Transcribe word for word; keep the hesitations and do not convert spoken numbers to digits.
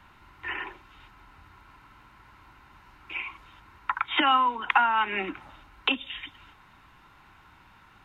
So um, it's